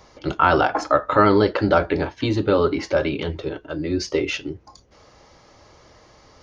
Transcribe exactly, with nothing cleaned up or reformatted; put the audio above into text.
and I L A X are currently conducting a feasibility study into a new station.